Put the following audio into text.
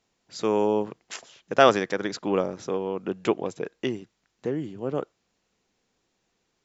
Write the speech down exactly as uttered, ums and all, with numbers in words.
So that time I was in a Catholic school lah so the joke was that eh Terry why not